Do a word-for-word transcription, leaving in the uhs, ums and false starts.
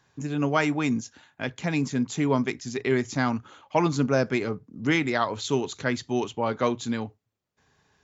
and away wins. Uh, Kennington two one victors at Erith Town. Hollands and Blair beat a really out of sorts K Sports by a goal to nil.